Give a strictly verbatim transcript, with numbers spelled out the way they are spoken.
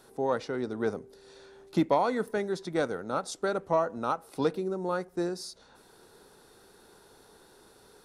before I show you the rhythm. Keep all your fingers together, not spread apart, not flicking them like this.